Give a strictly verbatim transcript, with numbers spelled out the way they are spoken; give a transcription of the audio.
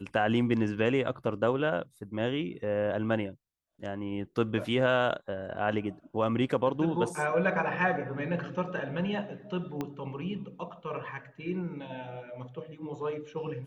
التعليم بالنسبة لي أكتر دولة في دماغي آه، ألمانيا. يعني الطب فيها آه، عالي جدا، وأمريكا برضو الطب، بس. هقول لك على حاجة، بما انك اخترت ألمانيا، الطب والتمريض اكتر حاجتين آه، مفتوح ليهم وظائف شغل